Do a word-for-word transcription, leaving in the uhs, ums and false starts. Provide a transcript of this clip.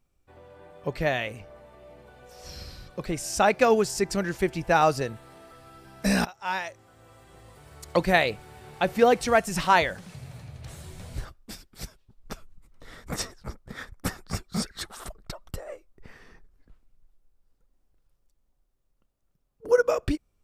Okay. Okay, Psycho was six hundred fifty thousand. I... Okay. I feel like Tourette's is higher. Such a fucked up day. What about people?